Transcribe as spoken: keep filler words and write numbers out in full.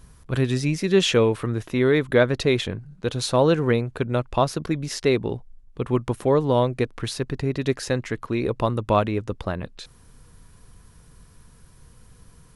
But it is easy to show from the theory of gravitation that a solid ring could not possibly be stable, but would before long get precipitated eccentrically upon the body of the planet.